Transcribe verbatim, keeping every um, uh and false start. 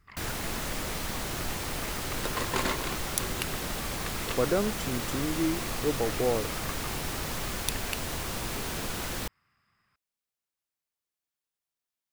Bɔdɔm tuntum bi rebɔ ball.